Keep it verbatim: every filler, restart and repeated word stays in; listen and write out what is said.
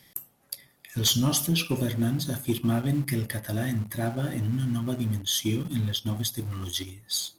Els nostres governants afirmaven que el català entrava en una nova dimensió en les noves tecnologies.